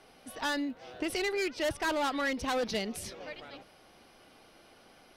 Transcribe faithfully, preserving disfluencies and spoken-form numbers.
Um, this interview just got a lot more intelligent.